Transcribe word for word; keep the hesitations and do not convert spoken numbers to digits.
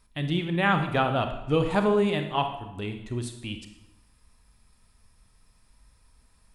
And even now he got up, though heavily and awkwardly, to his feet.